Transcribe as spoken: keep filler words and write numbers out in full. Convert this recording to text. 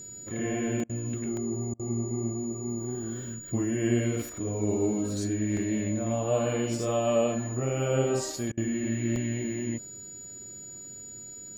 in gloom, with closing eyes and resting.